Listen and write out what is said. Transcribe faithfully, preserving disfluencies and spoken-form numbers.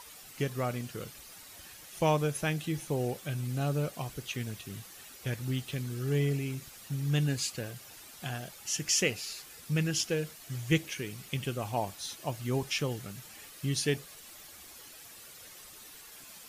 get right into it. Father, thank you for another opportunity that we can really minister uh, success, minister victory into the hearts of your children. You said,